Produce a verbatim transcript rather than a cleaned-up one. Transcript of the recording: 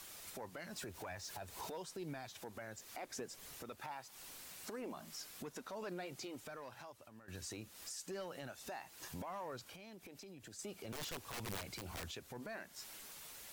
forbearance requests have closely matched forbearance exits for the past three months. With the COVID nineteen federal health emergency still in effect, borrowers can continue to seek initial COVID nineteen hardship forbearance.